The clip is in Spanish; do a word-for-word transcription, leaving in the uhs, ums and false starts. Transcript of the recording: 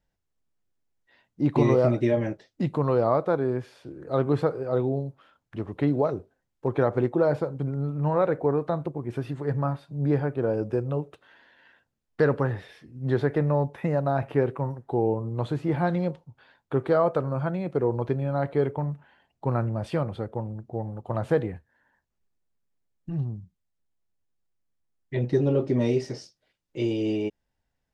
Y Sí, con lo de, definitivamente. y con lo de Avatar es algo, es algo, yo creo que igual, porque la película esa, no la recuerdo tanto porque esa sí fue, es más vieja que la de Death Note, pero pues yo sé que no tenía nada que ver con, con, no sé si es anime, creo que Avatar no es anime, pero no tenía nada que ver con, con la animación, o sea, con, con, con la serie. Mm. Entiendo lo que me dices.